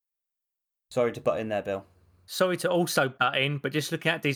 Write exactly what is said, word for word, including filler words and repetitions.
Sorry to butt in there, Bill. Sorry to also butt in, but just looking at this